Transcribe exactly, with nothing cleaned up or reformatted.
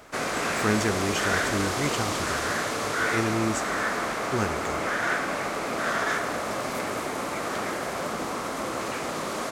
Friends have reached out to reach out to them. Enemies, let it go.